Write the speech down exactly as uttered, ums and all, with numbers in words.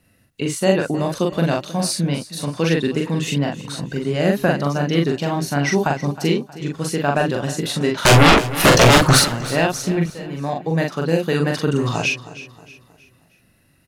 et celle où l'entrepreneur transmet son projet de décompte final, donc son P D F, dans un délai de quarante-cinq jours à compter du procès-verbal de réception des travaux, fait avec ou sans réserve, simultanément au maître d'œuvre et au maître d'ouvrage.